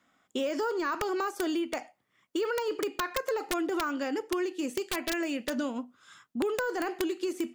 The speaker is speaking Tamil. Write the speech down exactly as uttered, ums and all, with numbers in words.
ஏதோ ஞாபகமா சொல்லிட்ட, இவனை இப்படி பக்கத்துல கொண்டு வாங்கன்னு புலிகேசி கட்டளை இட்டதும் குண்டோதரன் புலிகேசி